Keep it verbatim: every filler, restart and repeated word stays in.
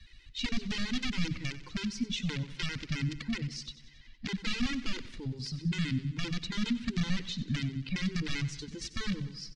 She was riding at anchor close inshore farther down the coast, and following boatfuls of men were returning from the merchantmen carrying the last of the spoils.